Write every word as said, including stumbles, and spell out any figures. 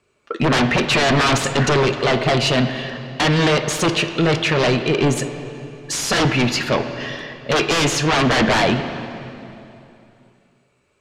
you know, picture a nice idyllic location, and li- literally it is so beautiful. It is Rainbow Bay.